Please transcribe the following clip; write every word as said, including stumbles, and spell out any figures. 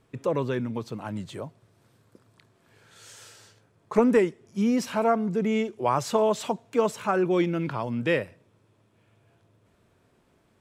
떨어져 있는 곳은 아니죠. 그런데 이 사람들이 와서 섞여 살고 있는 가운데